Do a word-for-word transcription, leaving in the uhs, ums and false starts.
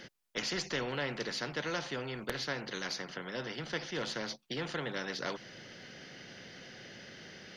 Existe una interesante relación inversa entre las enfermedades infecciosas y enfermedades autoinmunes.